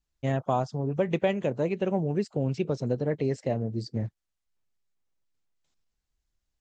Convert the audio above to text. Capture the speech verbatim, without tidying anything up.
है पास movie, but depend करता है कि तेरे को मूवीज कौन सी पसंद है, तेरा टेस्ट क्या है मूवीज में।